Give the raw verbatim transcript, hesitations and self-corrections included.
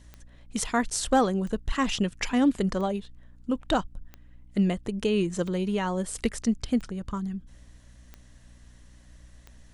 his heart swelling with a passion of triumphant delight, looked up, and met the gaze of Lady Alice fixed intently upon him.